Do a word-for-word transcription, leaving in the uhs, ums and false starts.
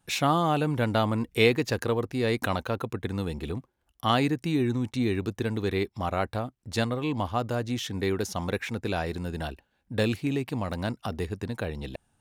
ഷാ ആലം രണ്ടാമൻ ഏക ചക്രവർത്തിയായി കണക്കാക്കപ്പെട്ടിരുന്നുവെങ്കിലും ആയിരത്തി എഴുന്നൂറ്റി എഴുപത്തിരണ്ട് വരെ മറാഠ, ജനറൽ മഹാദാജി ഷിൻഡെയുടെ സംരക്ഷണത്തിലായിരുന്നതിനാൽ ഡൽഹിയിലേക്ക് മടങ്ങാൻ അദ്ദേഹത്തിന് കഴിഞ്ഞില്ല.